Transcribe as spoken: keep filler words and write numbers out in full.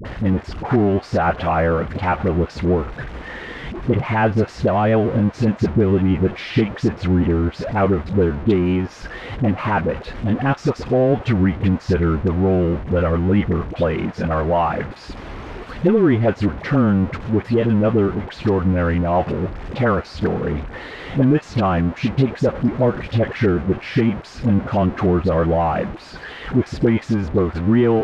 in its cruel satire of capitalist work. It has a style and sensibility that shakes its readers out of their daze and habit and asks us all to reconsider the role that our labor plays in our lives. Hilary has returned with yet another extraordinary novel, Terrace Story, and this time she takes up the architecture that shapes and contours our lives, with spaces both real